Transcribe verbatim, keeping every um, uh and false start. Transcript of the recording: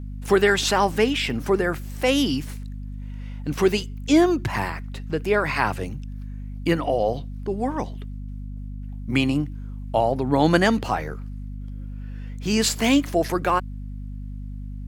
for their salvation, for their faith, and for the impact that they are having in all the world, meaning all the Roman Empire. He is thankful for God